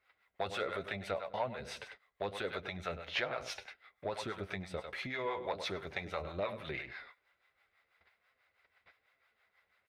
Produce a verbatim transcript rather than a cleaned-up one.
whatsoever things are honest, whatsoever things are just, whatsoever things are pure, whatsoever things are lovely,